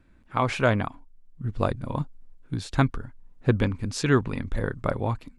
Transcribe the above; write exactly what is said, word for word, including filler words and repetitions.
"How should I know?" replied Noah, whose temper had been considerably impaired by walking.